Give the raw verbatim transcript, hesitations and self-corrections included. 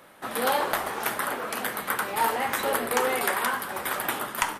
Good. Yeah, let's go to Gorilla.